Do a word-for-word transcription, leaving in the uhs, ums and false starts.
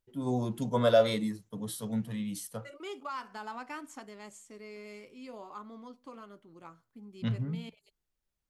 Tu, tu come la vedi sotto questo punto di vista? Per me, guarda, la vacanza deve essere... Io amo molto la natura, quindi per me Mhm.